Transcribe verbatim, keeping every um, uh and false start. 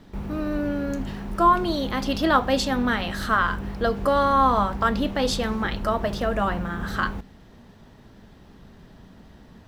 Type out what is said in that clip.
อืมก็มีอาทิตย์ที่เราไปเชียงใหม่ค่ะแล้วก็ตอนที่ไปเชียงใหม่ก็ไปเที่ยวดอยมาค่ะ